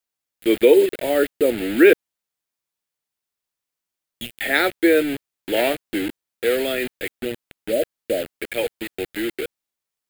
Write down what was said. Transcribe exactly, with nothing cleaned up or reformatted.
So those are some risks. There have been lawsuits, airlines making websites to help people do this.